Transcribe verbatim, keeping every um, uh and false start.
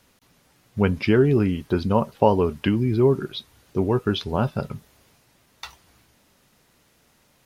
When Jerry Lee does not follow Dooley's orders, the workers laugh at him.